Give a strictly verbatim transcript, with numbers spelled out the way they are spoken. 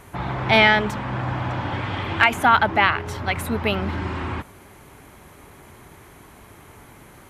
and I saw a bat like swooping